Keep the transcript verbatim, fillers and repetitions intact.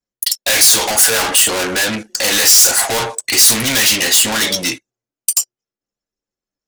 Elle se renferme sur elle-même, elle laisse sa foi et son imagination la guider.